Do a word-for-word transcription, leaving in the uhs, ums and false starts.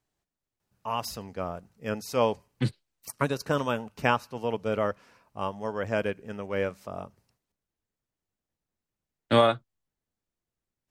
awesome God. And so I just kind of want to cast a little bit our um, where we're headed in the way of... Uh, uh,